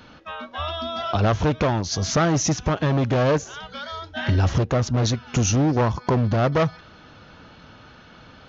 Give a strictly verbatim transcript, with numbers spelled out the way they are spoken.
à la fréquence cent six point un mégahertz, la fréquence magique toujours comme d'hab.